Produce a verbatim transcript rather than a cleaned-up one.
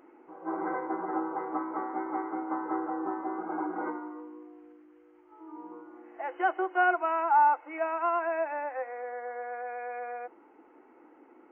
Echa su calma hacia él.